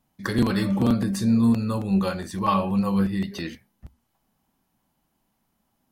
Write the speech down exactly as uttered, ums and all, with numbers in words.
Abasirikare baregwa ndetse n'abunganizi babo n'ababaherekeje